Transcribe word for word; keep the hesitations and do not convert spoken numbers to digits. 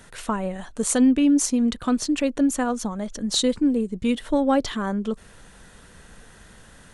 fire. The sunbeams seemed to concentrate themselves on it, and certainly the beautiful white hand looked